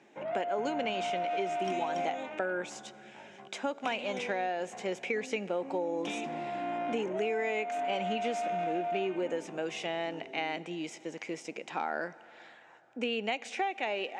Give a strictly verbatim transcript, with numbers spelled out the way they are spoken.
But Illumination is the one that first took my interest, his piercing vocals, the lyrics, and he just moved me with his emotion and the use of his acoustic guitar. The next track I